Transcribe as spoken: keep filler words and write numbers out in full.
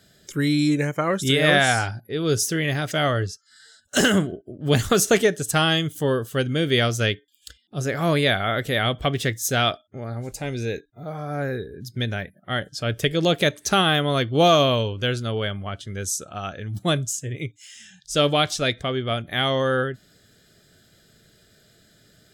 three and a half hours? Three yeah, hours? It was three and a half hours. When I was looking at the time for, for the movie, I was like, I was like, oh yeah, okay, I'll probably check this out. Well, what time is it? Uh, it's midnight. All right, so I take a look at the time. I'm like, whoa, there's no way I'm watching this uh, in one sitting. So I watched like probably about an hour.